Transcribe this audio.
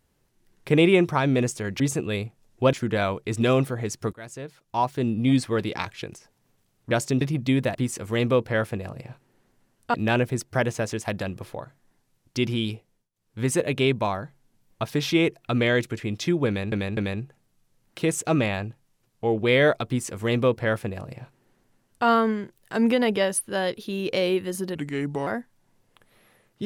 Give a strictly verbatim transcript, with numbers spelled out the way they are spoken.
Canadian Prime Minister recently, Trudeau is known for his progressive, often newsworthy actions. Justin, did he do that piece of rainbow paraphernalia none of his predecessors had done before? Did he visit a gay bar, officiate a marriage between two women, women, women, kiss a man, or wear a piece of rainbow paraphernalia? Um, I'm gonna guess that he A, visited a gay bar.